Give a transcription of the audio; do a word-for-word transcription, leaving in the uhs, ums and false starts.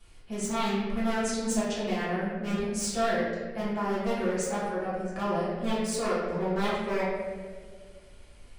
His name, pronounced in such a manner, made him start, and by a vigorous effort of his gullet he absorbed the whole mouthful.